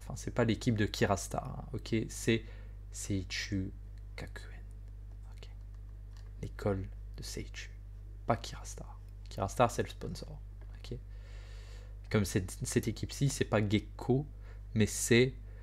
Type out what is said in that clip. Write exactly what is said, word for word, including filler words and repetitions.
Enfin, c'est pas l'équipe de Kirastar, hein, ok, c'est Seichu Gakuen. Ok. L'école de Seichu. Pas Kirastar. Kirastar, c'est le sponsor. Ok. Comme cette, cette équipe-ci, c'est pas Gekko, mais c'est